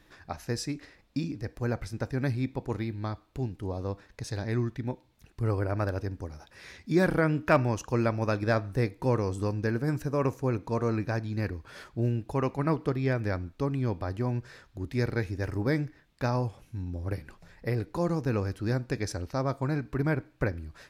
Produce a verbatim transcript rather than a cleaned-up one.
Accesi, y después las presentaciones y popurrí más puntuados, que será el último programa de la temporada. Y arrancamos con la modalidad de coros, donde el vencedor fue el coro El Gallinero, un coro con autoría de Antonio Bayón Gutiérrez y de Rubén Cao Moreno. El coro de los estudiantes que se alzaba con el primer premio.